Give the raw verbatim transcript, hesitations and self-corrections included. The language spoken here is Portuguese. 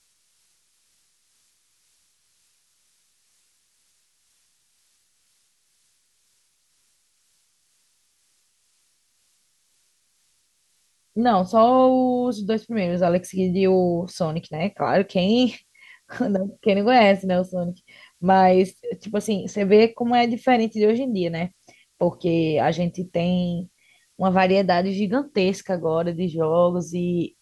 Não, só os dois primeiros, Alex Kidd e o Sonic, né? Claro, quem não, quem não conhece, né, o Sonic. Mas, tipo assim, você vê como é diferente de hoje em dia, né? Porque a gente tem uma variedade gigantesca agora de jogos e